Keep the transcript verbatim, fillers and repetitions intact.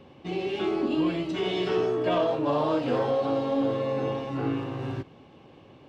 會知夠我用。